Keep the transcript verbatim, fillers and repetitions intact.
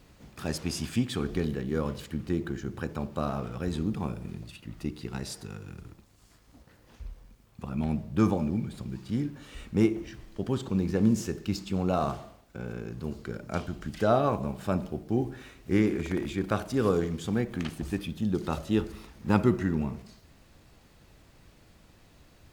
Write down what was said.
très spécifiques, sur lesquelles d'ailleurs, difficultés que je ne prétends pas résoudre, une difficulté qui reste vraiment devant nous, me semble-t-il. Mais je propose qu'on examine cette question-là euh, donc un peu plus tard, dans fin de propos, et je vais, je vais partir, euh, il me semblait que c'était peut-être utile de partir d'un peu plus loin.